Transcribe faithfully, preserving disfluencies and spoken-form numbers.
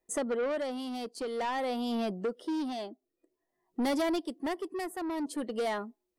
सब रो रहे हैं, चिल्ला रहे हैं, दुखी हैं। न जाने कितना कितना सामान छूट गया।